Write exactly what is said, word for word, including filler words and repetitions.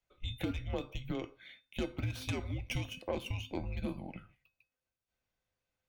y carismática que aprecia a muchos a sus admiradores.